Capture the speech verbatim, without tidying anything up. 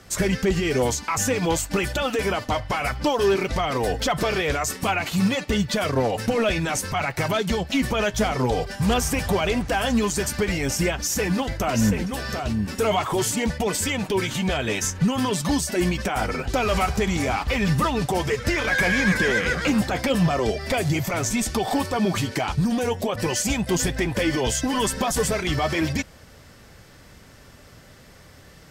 Jaripelleros, hacemos pretal de grapa para toro de reparo, chaparreras para jinete y charro, polainas para caballo y para charro. Más de cuarenta años de experiencia se notan, se notan. Trabajos cien por ciento originales, no nos gusta imitar. Talabartería El Bronco de Tierra Caliente, en Tacámbaro, calle Francisco J. Mújica, número cuatrocientos setenta y dos, unos pasos arriba del